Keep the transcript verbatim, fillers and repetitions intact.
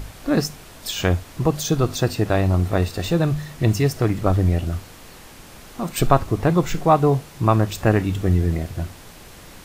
To jest trzy, bo trzy do trzeciej daje nam dwadzieścia siedem, więc jest to liczba wymierna. A w przypadku tego przykładu mamy cztery liczby niewymierne.